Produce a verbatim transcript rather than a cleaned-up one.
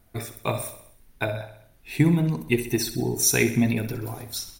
of a human if this will save many other lives.